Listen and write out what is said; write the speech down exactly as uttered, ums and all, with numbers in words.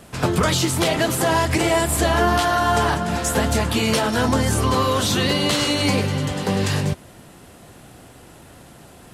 Проще снегом согреться, стать океаном из лужи.